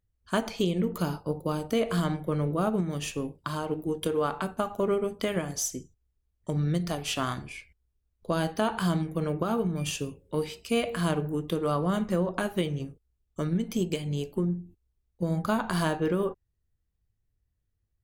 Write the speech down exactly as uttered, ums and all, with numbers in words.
hatuhinduka okwate aha mukono gwa bumosho aha ruguuto rwa Upper Kororo Terrace omu mita rushanju. Kwata aha mukono gwa bumosho ohike aha ruguuto rwa Wampeho Avenue omu mita igana ikumi. Kwonka aha biro